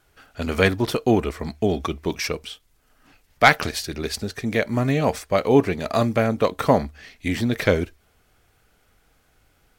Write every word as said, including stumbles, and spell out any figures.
and available to order from all good bookshops. Backlisted listeners can get money off by ordering at unbound dot com using the code